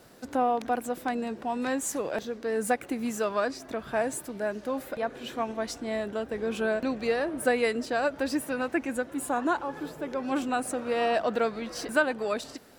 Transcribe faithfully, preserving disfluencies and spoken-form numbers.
To bardzo fajny pomysł, żeby zaktywizować trochę studentów. Ja przyszłam właśnie dlatego, że lubię zajęcia, też jestem na takie zapisana, a oprócz tego można sobie odrobić zaległości.